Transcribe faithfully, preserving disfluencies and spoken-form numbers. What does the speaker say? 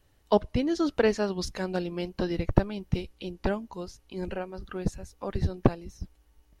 Obtiene sus presas buscando alimento directamente en troncos y en ramas gruesas horizontales.